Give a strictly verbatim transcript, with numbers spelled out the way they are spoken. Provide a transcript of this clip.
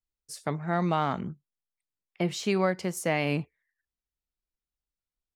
from her mom, if she were to say,